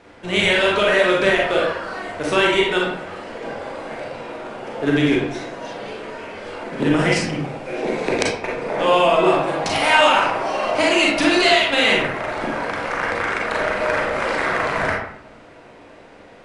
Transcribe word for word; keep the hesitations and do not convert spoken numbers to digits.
Here they've got to have a bat, but if they get them, it'll be good. It'll be amazing. Oh, look, the power! How do you do that, man?